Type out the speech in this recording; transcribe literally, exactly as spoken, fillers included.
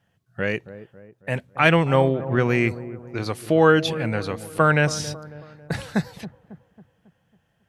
right? Right, right. And I don't know really, there's a forge and there's a furnace.